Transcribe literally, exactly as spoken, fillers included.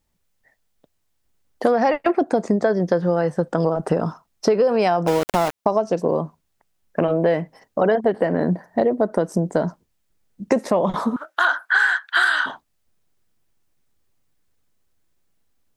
저는 해리포터 진짜 진짜 좋아했었던 것 같아요. 지금이야 뭐 다 커가지고 그런데 어렸을 때는 해리포터 진짜 그쵸?